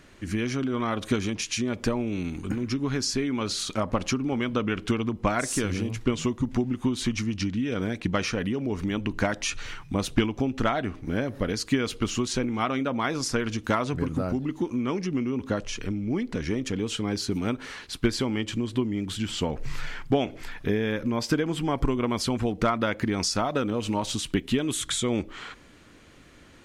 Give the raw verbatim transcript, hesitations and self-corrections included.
E veja, Leonardo, que a gente tinha até um, não digo receio, mas a partir do momento da abertura do parque, Sim. a gente pensou que o público se dividiria, né, que baixaria o movimento do kart, mas pelo contrário, né, parece que as pessoas se animaram ainda mais a sair de casa, porque Verdade. o público não diminuiu no kart. É muita gente ali aos finais de semana, especialmente nos domingos de sol. Bom, é, nós teremos uma programação voltada à criançada, né, aos nossos pequenos, que são